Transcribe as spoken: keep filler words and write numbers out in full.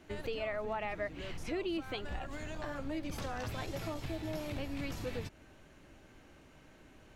theater or whatever, who do you think of? Uh, movie stars like Nicole Kidman, maybe Reese Witherspoon.